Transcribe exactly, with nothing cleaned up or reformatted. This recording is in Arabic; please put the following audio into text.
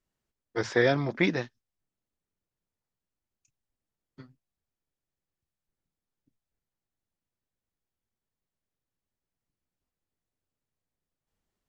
بس هي المفيدة.